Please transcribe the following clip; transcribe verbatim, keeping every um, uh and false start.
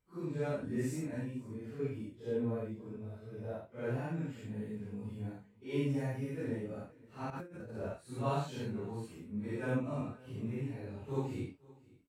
ꯀꯨꯝꯖꯥ ꯂꯤꯁꯤꯡ ꯑꯅꯤ ꯀꯨꯟꯅꯤꯊꯣꯏꯒꯤ ꯖꯅꯋꯥꯔꯤ ꯀꯨꯟꯃꯥꯊꯣꯏꯗ ꯄ꯭ꯔꯙꯥꯟ ꯃꯟꯇ꯭ꯔꯤ ꯅꯔꯦꯟꯗ꯭ꯔ ꯃꯣꯗꯤꯅ ꯏꯟꯗꯤꯌꯥ ꯒꯦꯠꯇ ꯂꯩꯕ ꯊꯥꯒꯠꯇ ꯁꯨꯚꯥꯁ ꯆꯟꯗ꯭ꯔ ꯕꯣꯁꯀꯤ ꯃꯦꯗꯜ ꯑꯃ ꯈꯤꯟꯒꯅꯤ ꯍꯥꯏꯅ ꯂꯥꯎꯊꯣꯛꯈꯤ꯫